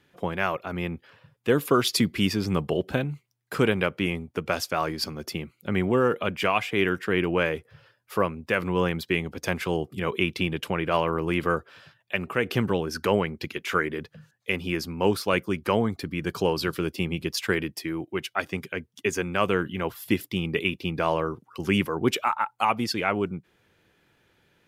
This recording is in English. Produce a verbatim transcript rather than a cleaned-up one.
point out, I mean, their first two pieces in the bullpen could end up being the best values on the team. I mean, we're a Josh Hader trade away from Devin Williams being a potential, you know, eighteen to twenty dollars reliever. And Craig Kimbrell is going to get traded, and he is most likely going to be the closer for the team he gets traded to, which I think is another, you know, fifteen to eighteen dollars reliever, which I, obviously I wouldn't